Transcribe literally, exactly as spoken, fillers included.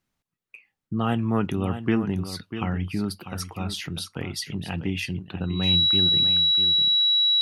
Nine modular buildings are used as classroom space in addition to the main building.